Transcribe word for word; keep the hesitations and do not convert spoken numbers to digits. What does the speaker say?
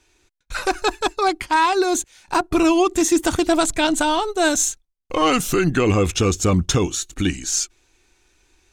Aber Carlos, ein Brot, das ist doch wieder was ganz anderes. I think I'll have just some toast, please.